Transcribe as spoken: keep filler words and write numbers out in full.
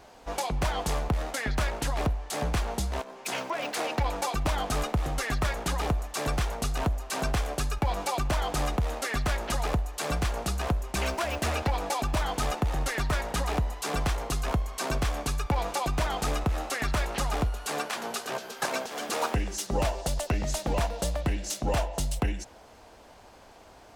Bass rock, bass rock, bass rock, bass.